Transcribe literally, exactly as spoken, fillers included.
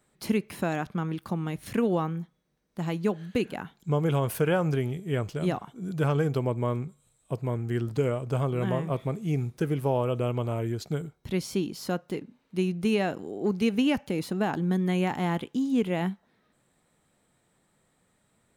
tryck för att man vill komma ifrån det här jobbiga. Man vill ha en förändring egentligen. Ja. Det handlar inte om att man, att man vill dö. Det handlar Nej. om att man inte vill vara där man är just nu. Precis, så att det, det är ju det, och det vet jag ju så väl. Men när jag är i det